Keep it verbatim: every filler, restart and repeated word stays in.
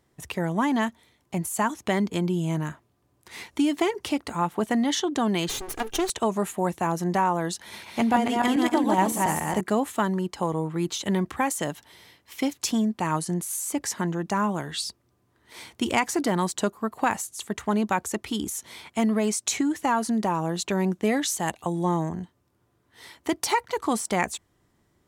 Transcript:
North Carolina, and South Bend, Indiana. The event kicked off with initial donations of just over four thousand dollars, and by the end of the last set, the GoFundMe total reached an impressive fifteen thousand six hundred dollars. The Accidentals took requests for twenty bucks apiece and raised two thousand dollars during their set alone. The technical stats